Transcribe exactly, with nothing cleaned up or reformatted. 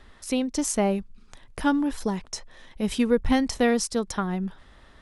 seemed to say, "Come reflect. If you repent, there is still time."